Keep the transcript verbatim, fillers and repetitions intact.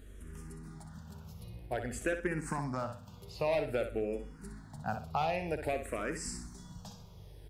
I can step in from the side of that ball and aim the club face